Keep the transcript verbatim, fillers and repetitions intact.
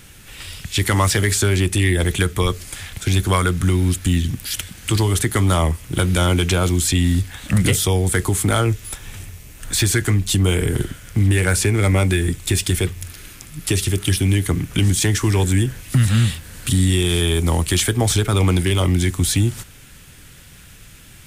J'ai commencé avec ça, j'ai été avec le pop, j'ai découvert le blues, puis je suis toujours resté comme dans là-dedans, le jazz aussi, okay. le soul. Fait qu'au final, c'est ça comme qui me mes racines vraiment de qu'est-ce qui a fait qu'est-ce qui a fait que je suis devenu comme le musicien que je suis aujourd'hui. Mm-hmm. Puis euh, donc j'ai fait mon cégep à Drummondville en musique aussi.